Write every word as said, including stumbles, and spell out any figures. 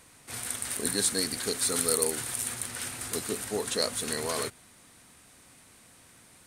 We just need to cook some of that old, we cooked pork chops in there a while ago.